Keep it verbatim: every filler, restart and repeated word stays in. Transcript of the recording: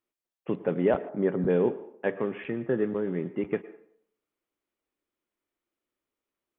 Tuttavia, Mirbeau è cosciente dei movimenti che